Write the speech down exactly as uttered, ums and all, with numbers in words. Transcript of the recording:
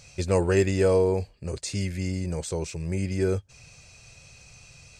There's no radio, no T V, no social media.